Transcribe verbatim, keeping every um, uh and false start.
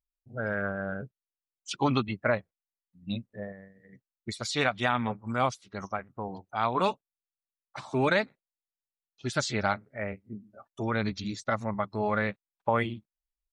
eh, secondo di tre. Mm-hmm. Eh, questa sera abbiamo come ospite Roberto Tauro, attore. Questa sera è attore, regista, formatore, poi